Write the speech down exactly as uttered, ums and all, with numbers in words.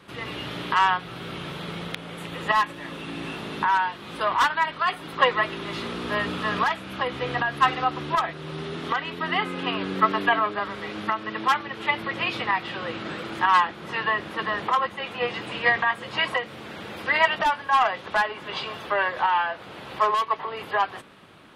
Um, it's a disaster. Uh, so automatic license plate recognition, the, the license plate thing that I was talking about before. Money for this came from the federal government, from the Department of Transportation, actually, uh, to the to the public safety agency here in Massachusetts, three hundred thousand dollars to buy these machines for uh, for local police throughout the state.